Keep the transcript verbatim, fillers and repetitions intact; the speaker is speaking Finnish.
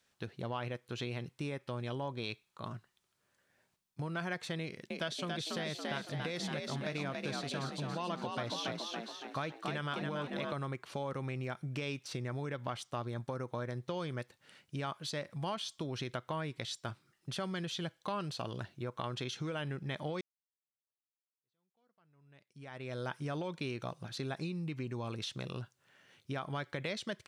ja vaihdettu siihen tietoon ja logiikkaan. Mun nähdäkseni tässä onkin se, että Desmet on periaatteessa se on valkopessu. Kaikki nämä World Economic Forumin ja Gatesin ja muiden vastaavien porukoiden toimet ja se vastuu siitä kaikesta, se on mennyt sille kansalle, joka on siis hylännyt ne oikein. Se on korvannut ne järjellä ja logiikalla, sillä individualismilla. Ja vaikka Desmet